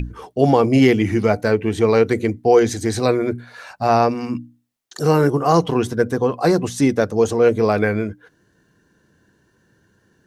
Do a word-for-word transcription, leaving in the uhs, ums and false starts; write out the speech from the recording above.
oma mielihyvä täytyisi olla jotenkin pois, siis sellainen, ähm, sellainen niin kuin altruistinen teko, ajatus siitä, että voisi olla jonkinlainen